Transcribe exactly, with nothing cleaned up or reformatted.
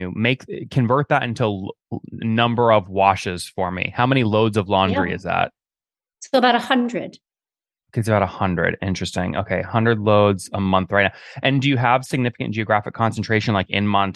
know, make convert that into l- number of washes for me. How many loads of laundry yeah. is that? So about a hundred. It's about a hundred. Interesting. Okay, hundred loads a month right now. And do you have significant geographic concentration, like in Montana?